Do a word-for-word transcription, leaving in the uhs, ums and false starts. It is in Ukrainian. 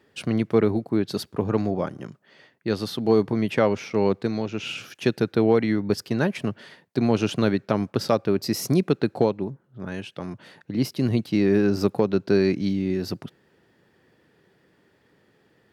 мені перегукуються з програмуванням. Я за собою помічав, що ти можеш вчити теорію безкінечно, ти можеш навіть там писати оці сніпети коду, знаєш, там лістінги ті закодити і запустити.